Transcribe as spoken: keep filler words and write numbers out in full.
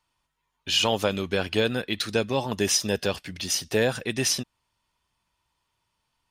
Jan van Obergen est tout d'abord un dessinateur publicitaire et dessinateur.